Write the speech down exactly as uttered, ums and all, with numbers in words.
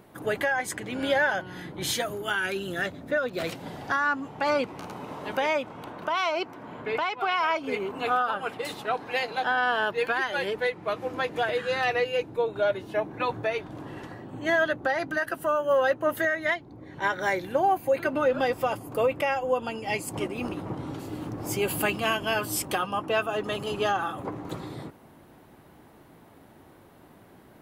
Kau ikan ice cream ya, isyaw ay ay. Pero yay, um, babe, babe, babe, babe, where are you? Oh, uh, babe. Babe, bakul may kain niya, alay ko gari shop no, babe. Yeah, the babe, lekker for ay po fair yay. Aray lo, foi ka mo may faf, kau ikan uwa mang ice cream. Siya fay nga nga skama pa ay may nga.